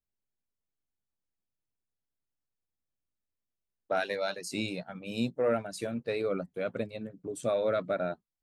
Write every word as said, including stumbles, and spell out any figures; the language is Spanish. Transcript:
Vale, vale, sí. A mí programación, te digo, la estoy aprendiendo incluso ahora para